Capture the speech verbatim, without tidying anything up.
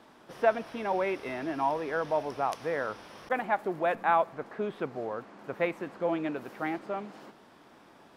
seventeen oh eight in and all the air bubbles out there, we're going to have to wet out the Coosa board, the face that's going into the transom.